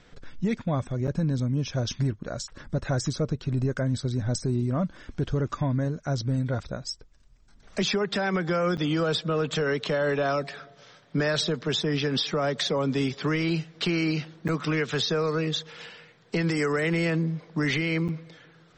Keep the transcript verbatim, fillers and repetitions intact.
یک موفقیت نظامی چشمگیر بوده است و تأسیسات کلیدی غنیسازی هسته‌ای ایران به طور کامل از بین رفته است. A short time ago, the U S military carried out massive precision strikes on the three key nuclear facilities in the Iranian regime,